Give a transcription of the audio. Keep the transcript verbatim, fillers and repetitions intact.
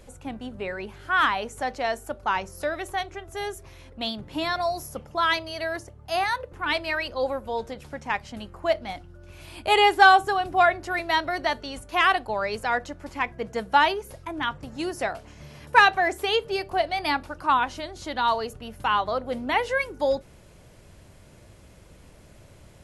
can be very high, such as supply service entrances, main panels, supply meters, and primary overvoltage protection equipment. It is also important to remember that these categories are to protect the device and not the user. Proper safety equipment and precautions should always be followed when measuring voltage.